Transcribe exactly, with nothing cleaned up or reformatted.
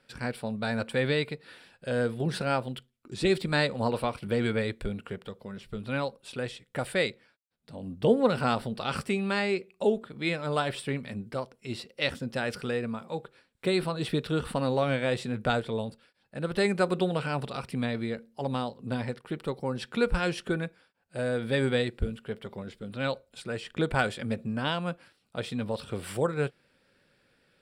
van bijna twee weken. Uh, woensdagavond zeventien mei om half acht, w w w punt cryptocorners punt n l slash café. Dan donderdagavond achttien mei ook weer een livestream. En dat is echt een tijd geleden. Maar ook Kevan is weer terug van een lange reis in het buitenland. En dat betekent dat we donderdagavond achttien mei weer allemaal naar het Cryptocorners Clubhuis kunnen. Uh, w w w punt cryptocorners punt n l slash clubhuis. En met name als je een wat gevorderde